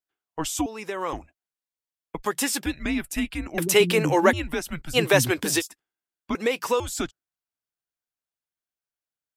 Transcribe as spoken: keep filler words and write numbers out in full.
are solely their own. A participant may have taken or, have taken or reinvestment position, investment position, but may close such